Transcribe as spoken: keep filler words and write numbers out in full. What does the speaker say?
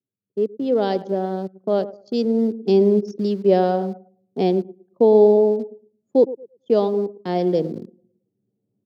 A P Rajah, Coxswain and Sylvia, and Choe Fook Cheong Alan.